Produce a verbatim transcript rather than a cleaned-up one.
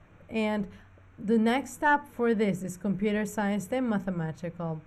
And the next step for this is computer science and mathematical.